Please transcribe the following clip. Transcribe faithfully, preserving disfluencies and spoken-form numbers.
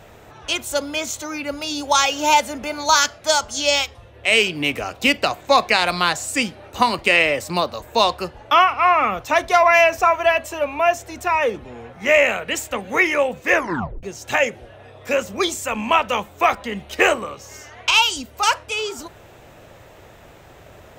It's a mystery to me why he hasn't been locked up yet. Hey, nigga, get the fuck out of my seat, punk-ass motherfucker. Uh-uh, take your ass over there to the musty table. Yeah, this the real villain's table, cause we some motherfucking killers. Hey, fuck these...